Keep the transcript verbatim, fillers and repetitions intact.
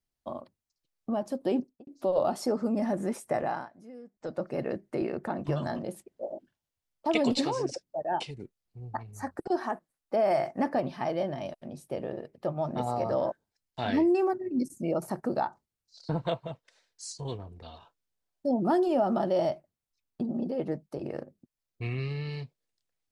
まあ、ちょっと一歩足を踏み外したら、ジューッと溶けるっていう環境なんですけど、多分日本だったら、柵張って中に入れないようにしてると思うんですけど、何にもないんですよ、柵が。そうなんだ。もう間際まで見れるっていう。うーん。